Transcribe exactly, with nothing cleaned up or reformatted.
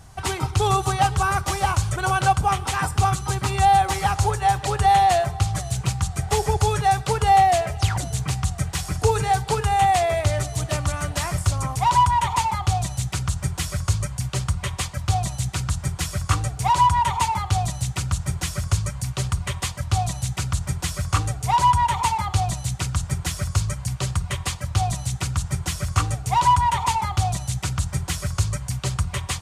Move we and park we are. Me no want no punkers come in me area. Good them, good them. Good, good, good them, good them. Good them, good them. Good them round that song.